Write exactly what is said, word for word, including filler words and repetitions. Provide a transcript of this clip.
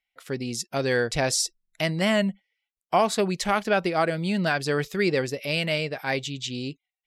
for these other tests. And then also we talked about the autoimmune labs. There were three. There was the A N A, the I G G,